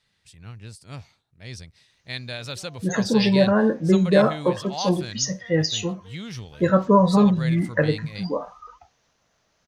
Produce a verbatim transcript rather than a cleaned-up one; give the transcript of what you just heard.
You know, just uh, amazing. And uh, as I've said before, I'll say again, somebody who is often, I think, usually celebrated for being a